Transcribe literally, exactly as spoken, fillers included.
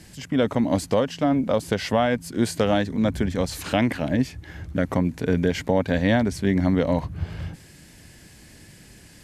Die Spieler kommen aus Deutschland, aus der Schweiz, Österreich und natürlich aus Frankreich. Da kommt äh, der Sport her. Deswegen haben wir auch